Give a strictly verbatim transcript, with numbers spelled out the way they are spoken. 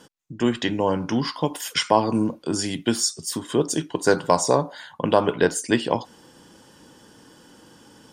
Durch den neuen Duschkopf sparen Sie bis zu vierzig Prozent Wasser und damit letztlich auch